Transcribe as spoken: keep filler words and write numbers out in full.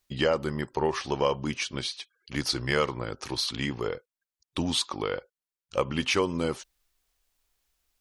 ядами прошлого обычность, лицемерная, трусливая, тусклая, облеченная в